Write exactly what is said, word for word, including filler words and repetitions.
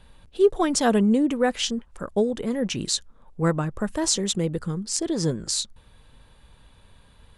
He points out a new direction for old energies, whereby professors may become citizens.